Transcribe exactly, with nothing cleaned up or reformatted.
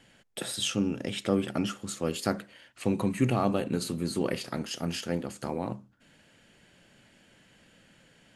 Das ist schon echt, glaube ich, anspruchsvoll. Ich sag, vom Computer arbeiten ist sowieso echt ang- anstrengend auf Dauer.